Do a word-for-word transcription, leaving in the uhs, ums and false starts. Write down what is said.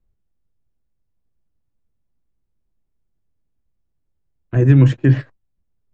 هي دي المشكلة.